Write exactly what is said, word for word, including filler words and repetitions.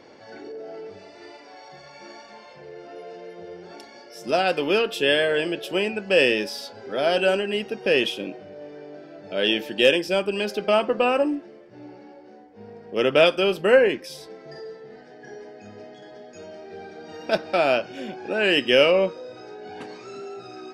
Slide the wheelchair in between the base, right underneath the patient. Are you forgetting something, Mister Popperbottom? What about those brakes? Haha, there you go.